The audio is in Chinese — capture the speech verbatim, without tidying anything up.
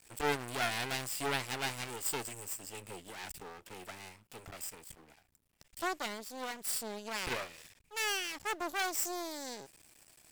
所以你要来让希望他让他的射精的时间可以压缩，可以让他更快射出来。所以等于是用吃药。对。那会不会是